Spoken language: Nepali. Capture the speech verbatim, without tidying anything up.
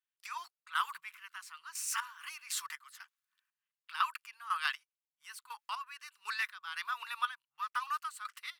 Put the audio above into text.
त्यो क्लाउड विक्रेतासँग साह्रै रिस उठेको छ। क्लाउड किन्न अगाडि यसको अविदित मूल्यका बारेमा उनले मलाई बताउन त सक्थे।